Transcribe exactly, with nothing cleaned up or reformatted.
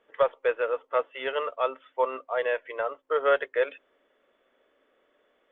etwas Besseres passieren, als von einer Finanzbehörde Geld